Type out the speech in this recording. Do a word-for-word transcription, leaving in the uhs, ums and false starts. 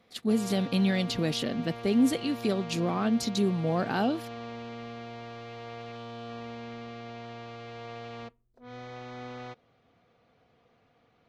wisdom in your intuition, the things that you feel drawn to do more of.